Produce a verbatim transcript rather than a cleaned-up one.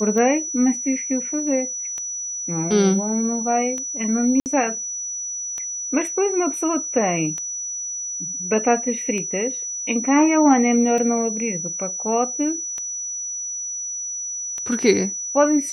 Acordei, mas tive que o fazer. Não, Hum, não, não vai anonimizado. Mas depois uma pessoa tem batatas fritas, em Caiauana é melhor não abrir do pacote. porquê? Podem